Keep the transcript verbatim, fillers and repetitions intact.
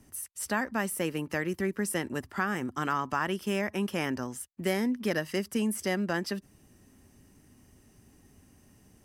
Start by saving thirty-three percent with Prime on all body care and candles. Then get a fifteen stem bunch of